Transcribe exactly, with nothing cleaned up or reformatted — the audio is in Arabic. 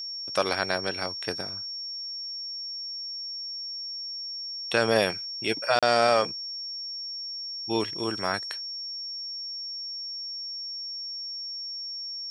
الخطة اللي هنعملها وكده. تمام يبقى. قول قول معاك.